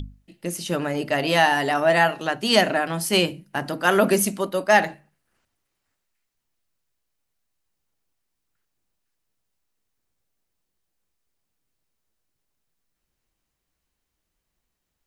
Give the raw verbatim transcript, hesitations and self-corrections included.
qué sé yo, me dedicaría a labrar la tierra, no sé, a tocar lo que sí puedo tocar.